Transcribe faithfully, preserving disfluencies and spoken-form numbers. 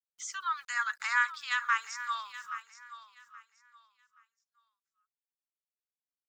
Se o nome dela é a que é a mais nova.